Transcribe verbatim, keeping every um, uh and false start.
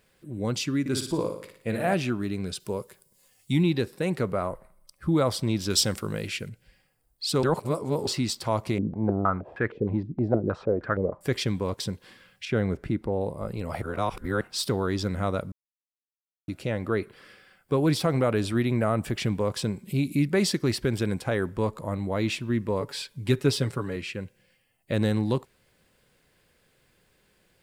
once you read this book, and as you're reading this book, you need to think about who else needs this information. So he's talking non-fiction. He's he's not necessarily talking about fiction books and sharing with people, uh, you know, hear it off your stories and how that you can, great. But what he's talking about is reading nonfiction books, and he, he basically spends an entire book on why you should read books, get this information, and then look